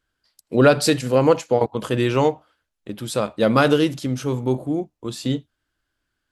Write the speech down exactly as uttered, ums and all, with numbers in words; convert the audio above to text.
Où là, tu sais, tu, vraiment, tu peux rencontrer des gens et tout ça. Il y a Madrid qui me chauffe beaucoup aussi.